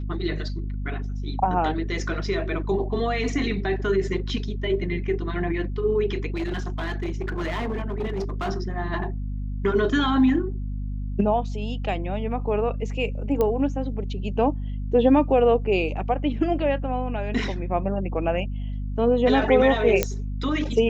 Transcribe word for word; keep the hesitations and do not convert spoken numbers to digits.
familia no es como que fueras así Ajá. totalmente desconocida, pero ¿cómo, ¿cómo es el impacto de ser chiquita y tener que tomar un avión tú y que te cuide una zapata y decir como de, ay, bueno, no vienen mis papás? O sea, ¿no, ¿no te daba miedo? No, sí, cañón, yo me acuerdo, es que, digo, uno está súper chiquito, entonces yo me acuerdo que, aparte yo nunca había tomado un avión ni con mi familia ni con nadie, entonces yo me la acuerdo primera que... vez, tú dijiste, sí,